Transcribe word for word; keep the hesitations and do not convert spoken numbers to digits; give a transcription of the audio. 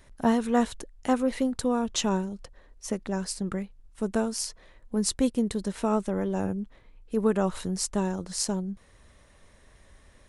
"I have left everything to our child," said Glastonbury, for thus, when speaking to the father alone, he would often style the son.